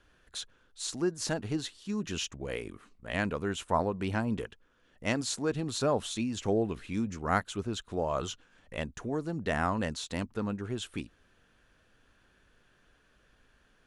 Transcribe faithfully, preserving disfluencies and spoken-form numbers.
Slid sent his hugest wave, and others followed behind it, and Slid himself seized hold of huge rocks with his claws, and tore them down and stamped them under his feet.